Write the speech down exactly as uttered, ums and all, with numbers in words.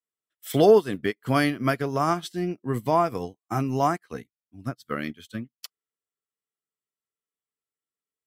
Flaws in Bitcoin make a lasting revival unlikely. Well, that's very interesting.